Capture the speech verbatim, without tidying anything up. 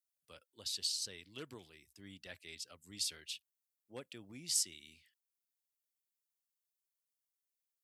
but let's just say liberally three decades of research, what do we see